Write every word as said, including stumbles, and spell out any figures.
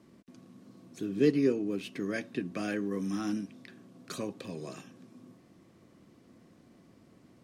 The video was directed by Roman Coppola.